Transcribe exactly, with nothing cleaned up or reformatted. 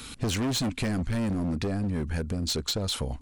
His recent campaign on the Danube had been successful.